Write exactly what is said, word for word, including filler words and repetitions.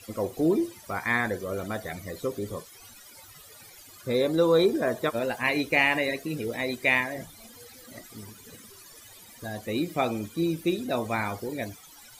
con cầu cuối, và A được gọi là ma trận hệ số kỹ thuật. Thì em lưu ý là trong gọi là a i ca đây, ký hiệu a i ca đấy, là tỷ phần chi phí đầu vào của ngành